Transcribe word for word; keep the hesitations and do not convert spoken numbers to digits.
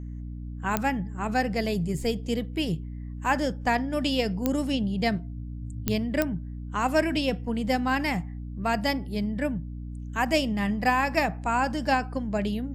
அவன் அவர்களை திசை திருப்பி, அது தன்னுடைய குருவின் இடம் என்றும் அவருடைய புனிதமான வதன் என்றும் அதை நன்றாக பாதுகாக்கும்படியும்